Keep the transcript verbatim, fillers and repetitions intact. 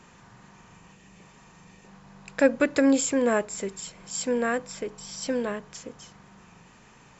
как будто мне семнадцать семнадцать семнадцать